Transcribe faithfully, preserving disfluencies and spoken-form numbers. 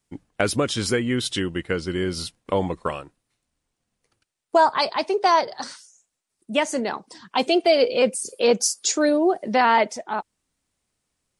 as much as they used to because it is Omicron. Well, I, I think that yes and no. I think that it's it's true that uh,